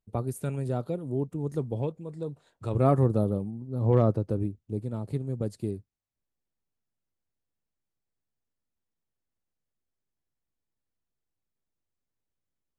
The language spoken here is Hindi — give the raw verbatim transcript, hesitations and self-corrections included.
पाकिस्तान में जाकर वो तो मतलब बहुत मतलब घबराहट हो रहा था हो रहा था तभी, लेकिन आखिर में बच गए।